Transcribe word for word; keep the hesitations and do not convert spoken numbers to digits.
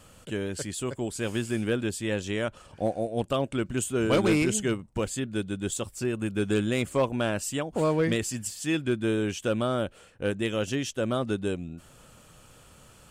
que c'est sûr qu'au service des nouvelles de C A G A, on, on, on tente le plus, euh, oui, le oui. plus que possible de, de, de sortir de, de, de l'information, oui, oui. mais c'est difficile de, de justement euh, déroger justement de... de